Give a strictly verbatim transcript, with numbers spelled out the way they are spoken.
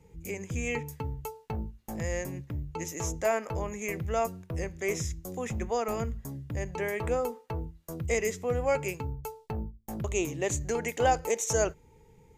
in here, and this is done on here block, and place push the button, and there you go, it is fully working. Okay, let's do the clock itself.